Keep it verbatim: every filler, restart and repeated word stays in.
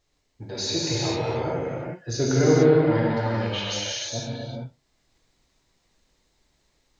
The city, however, has a growing private collection sector.